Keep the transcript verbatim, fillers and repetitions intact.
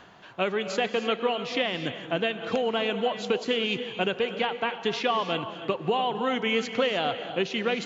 Over in second, Le Grand Chêne, and then Cornet and Watts for Tea, and a big gap back to Charman. But Wild Ruby is clear as she races.